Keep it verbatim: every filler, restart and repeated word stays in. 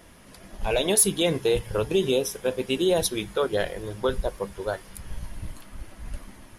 Al año siguiente, Rodríguez repetiría su victoria en la Vuelta a Portugal.